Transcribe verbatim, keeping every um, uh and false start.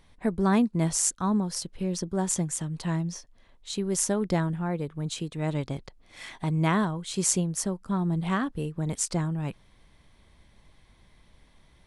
Her blindness almost appears a blessing sometimes. She was so downhearted when she dreaded it, and now she seemed so calm and happy when it's downright